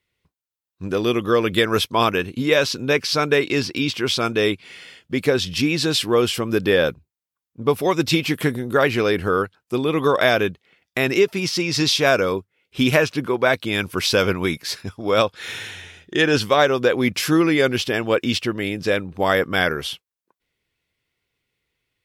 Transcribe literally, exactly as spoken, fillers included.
The little girl again responded, "Yes, next Sunday is Easter Sunday because Jesus rose from the dead." Before the teacher could congratulate her, the little girl added, "And if he sees his shadow, he has to go back in for seven weeks. Well, it is vital that we truly understand what Easter means and why it matters.